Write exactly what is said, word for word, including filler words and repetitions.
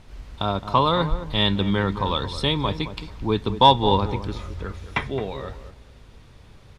uh, color and the mirror color. Same, I think, with the bubble. I think there's there are four.